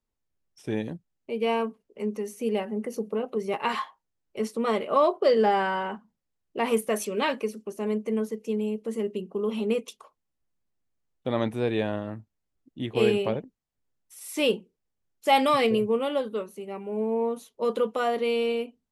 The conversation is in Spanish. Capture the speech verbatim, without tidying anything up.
Sí. Ella, entonces, si le hacen que su prueba, pues ya, ah, es tu madre. O pues la, la gestacional, que supuestamente no se tiene pues el vínculo genético. Solamente sería hijo del Eh, padre. sí. O sea, no, de Ok. ninguno de los dos. Digamos, otro padre.